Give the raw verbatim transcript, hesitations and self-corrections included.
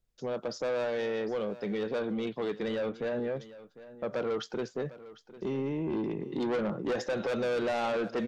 semana pasada, eh, bueno, tengo ya sabes, mi hijo que tiene ya doce años, va para los trece, y, y bueno, ya está entrando en la, el tema